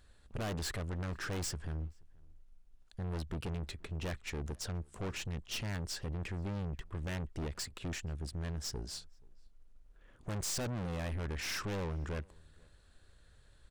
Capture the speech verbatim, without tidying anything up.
But I discovered no trace of him, and was beginning to conjecture that some fortunate chance had intervened to prevent the execution of his menaces, when suddenly I heard a shrill and dreadful